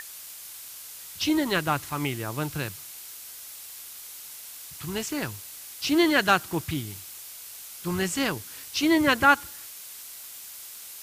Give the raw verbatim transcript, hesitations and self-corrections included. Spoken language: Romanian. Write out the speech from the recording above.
Cine ne-a dat familia, vă întreb? Dumnezeu. Cine ne-a dat copiii? Dumnezeu. Cine ne-a dat